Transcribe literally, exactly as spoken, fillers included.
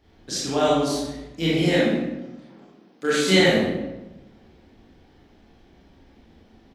This dwells in him. Verse ten.